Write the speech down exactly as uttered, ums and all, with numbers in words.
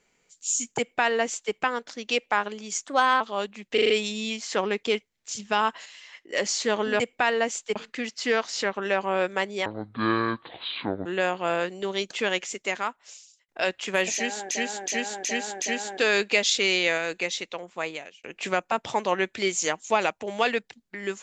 Si t'es pas là, si t'es pas intrigué par l'histoire euh, du pays sur lequel tu vas, euh, sur leur, t'es pas là, si t'es leur culture, sur leur euh, manière d'être, sur leur euh, nourriture, et cetera. euh, tu vas juste, juste, juste, juste, juste euh, gâcher, euh, gâcher ton voyage. Tu vas pas prendre le plaisir. Voilà, pour moi, le, le